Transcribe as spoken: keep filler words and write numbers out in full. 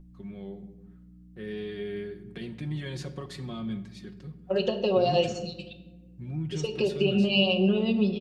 como eh, veinte millones aproximadamente, ¿cierto? Ahorita te voy a Mucho, decir. muchas Dice que personas. tiene nueve millones.